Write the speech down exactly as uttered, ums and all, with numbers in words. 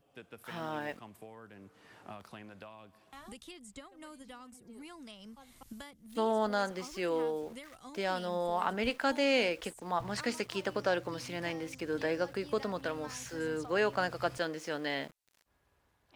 that the family will come forward and uh, claim the dog. The kids don't know the dog's real name, but そうなんですよ。で、あのアメリカで結構まあもしかして聞いたことあるかもしれないんですけど、大学行こうと思ったらもうすごいお金かかっちゃうんですよね。